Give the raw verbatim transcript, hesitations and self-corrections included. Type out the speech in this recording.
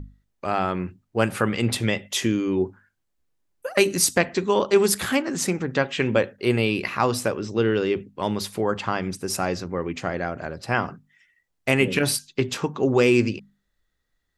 um, went from intimate to a spectacle. It was kind of the same production, but in a house that was literally almost four times the size of where we tried out out of town. And it just, it took away the